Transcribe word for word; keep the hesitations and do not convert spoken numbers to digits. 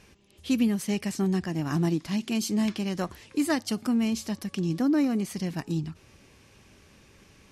日々の生活の中ではあまり体験しないけれど、いざ直面した時にどのようにすればいいのか。